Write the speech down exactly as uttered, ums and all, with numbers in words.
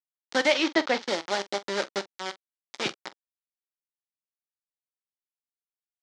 So that is the question. What is your favorite personal trait?